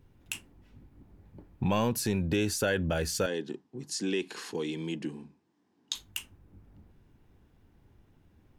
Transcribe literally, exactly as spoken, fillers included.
Mountain dey side by side with lake for e middle.